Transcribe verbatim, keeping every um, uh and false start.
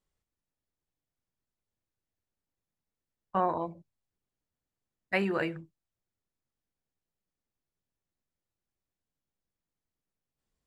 اه اه. ايوه ايوه.